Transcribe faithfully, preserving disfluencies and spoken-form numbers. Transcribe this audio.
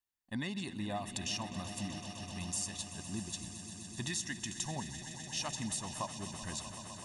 Immediately after Champmathieu had been set at liberty, the district attorney shut himself up with the president.